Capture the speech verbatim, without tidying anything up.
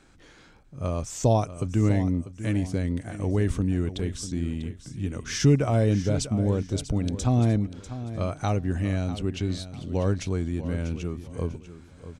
uh, thought uh, of doing thought of anything, doing anything away from you. It takes the, you, it takes you know, should I invest should more I at this point in time, point in time uh, out of your hands, which is hands, largely the advantage of, of